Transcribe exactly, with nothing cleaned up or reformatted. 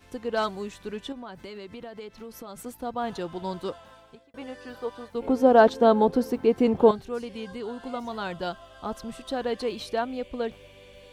gram uyuşturucu madde ve bir adet ruhsatsız tabanca bulundu. iki bin üç yüz otuz dokuz araçla motosikletin kontrol edildiği uygulamalarda altmış üç araca işlem yapılır.